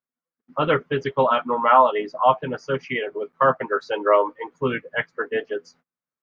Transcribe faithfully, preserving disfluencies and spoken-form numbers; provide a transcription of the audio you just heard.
Other physical abnormalities often associated with Carpenter syndrome include extra digits.